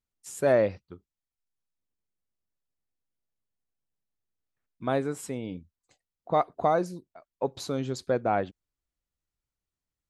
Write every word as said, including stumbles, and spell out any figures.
certo. Mas assim, qua- quais opções de hospedagem?